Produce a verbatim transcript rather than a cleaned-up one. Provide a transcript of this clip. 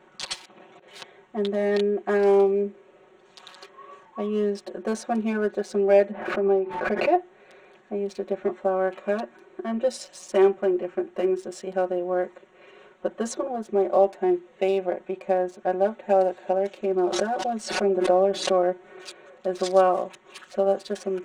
And then um, I used this one here with just some red from my Cricut. I used a different flower cut. I'm just sampling different things to see how they work. But this one was my all-time favorite because I loved how the color came out. That was from the dollar store as well. So that's just some